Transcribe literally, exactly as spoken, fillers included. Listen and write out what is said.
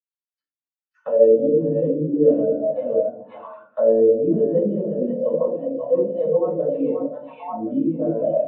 حديثة حديثة ثانية في السفر بالنسبة لي هي طبعا فتيات، ودي